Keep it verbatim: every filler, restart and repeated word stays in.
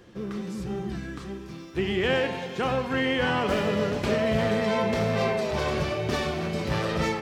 The edge of reality.